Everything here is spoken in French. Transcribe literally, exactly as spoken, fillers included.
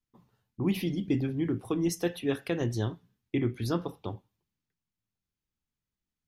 Louis-Philippe est devenu le premier statuaire canadien, et le plus important.